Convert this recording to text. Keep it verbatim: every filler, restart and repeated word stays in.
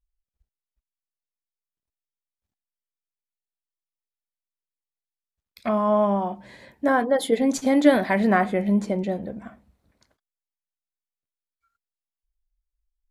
哦，那那学生签证还是拿学生签证对吧？